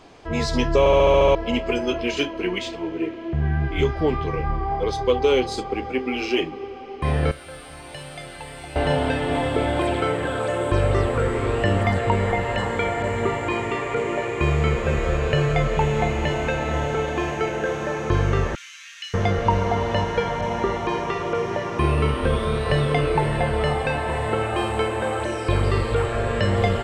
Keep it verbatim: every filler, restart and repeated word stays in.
не из металла и не принадлежит привычному времени. Ее контуры распадаются при приближении.